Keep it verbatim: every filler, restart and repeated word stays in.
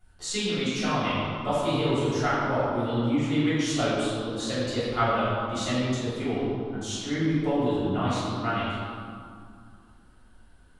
The scenery is charming. Lofty hills attract rock with unusually ridged slopes of the seventieth parallel descending to the fjord and strewn with boulders of gneiss and granite.